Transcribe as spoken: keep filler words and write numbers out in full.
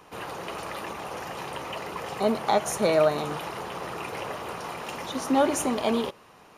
And exhaling. Just noticing any